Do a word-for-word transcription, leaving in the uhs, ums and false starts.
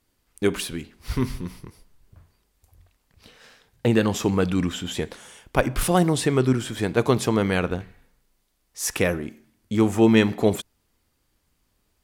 Eu percebi. Ainda não sou maduro o suficiente. Pá, e por falar em não ser maduro o suficiente, aconteceu uma merda scary. E eu vou mesmo confessar.